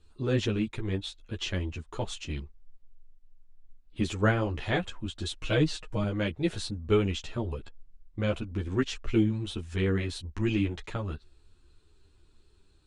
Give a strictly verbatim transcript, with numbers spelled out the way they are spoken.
leisurely commenced a change of costume. His round hat was displaced by a magnificent burnished helmet, mounted with rich plumes of various brilliant colours.